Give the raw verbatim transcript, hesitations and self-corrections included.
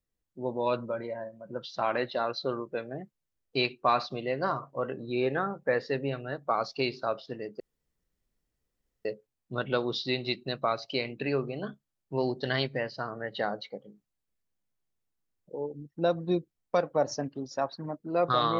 वो बहुत बढ़िया है, मतलब साढ़े चार सौ रुपये में एक पास मिलेगा। और ये ना पैसे भी हमें पास के हिसाब से लेते हैं, मतलब उस दिन जितने पास की एंट्री होगी ना, वो उतना ही पैसा हमें चार्ज करेंगे। तो मतलब पर पर्सन के हिसाब से, मतलब हमें हाँ